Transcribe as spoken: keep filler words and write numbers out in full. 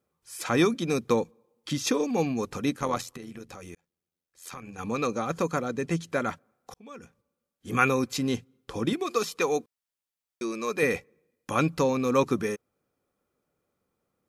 さよ絹と起請文を取り交わしているという。そんなものが後から出てきたら困る。今のうちに取り戻しておくというので、番頭の六兵衛